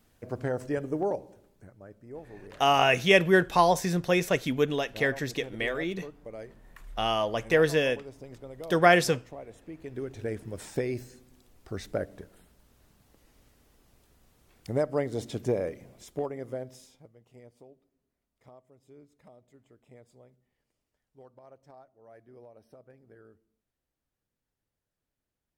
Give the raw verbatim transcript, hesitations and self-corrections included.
Prepare for the end of the world. That might be overreacting. Uh, he had weird policies in place, like he wouldn't let characters get married. Uh, like there was a, the writers have try to speak into it today from a faith perspective. And that brings us today. Sporting events have been canceled. Conferences, concerts are canceling. Lord Botetourt, where I do a lot of subbing, they're